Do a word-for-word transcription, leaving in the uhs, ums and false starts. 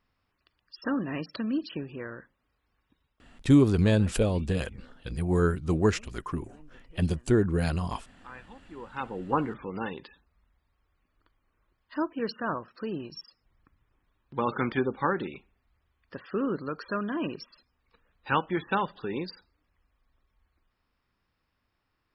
So nice to meet you here. Two of the men fell dead, and they were the worst of the crew, and the third ran off. I hope you will have a wonderful night. Help yourself, please. Welcome to the party. The food looks so nice. Help yourself, please.